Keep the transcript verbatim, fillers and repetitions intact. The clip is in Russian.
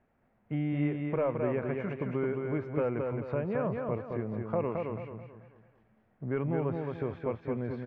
И правда, я хочу, чтобы вы стали функционером спортивным, хорошим. Вернулось все в спортивной сфере.